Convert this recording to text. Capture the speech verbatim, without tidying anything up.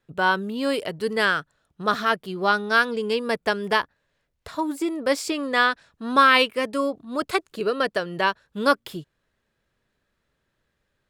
ꯃꯤꯑꯣꯏ ꯑꯗꯨꯅ ꯃꯍꯥꯛꯀꯤ ꯋꯥ ꯉꯥꯡꯂꯤꯉꯩ ꯃꯇꯝꯗ ꯊꯧꯁꯤꯟꯕꯁꯤꯡꯅ ꯃꯥꯏꯛ ꯑꯗꯨ ꯃꯨꯠꯊꯠꯈꯤꯕ ꯃꯇꯝꯗ ꯉꯛꯈꯤ꯫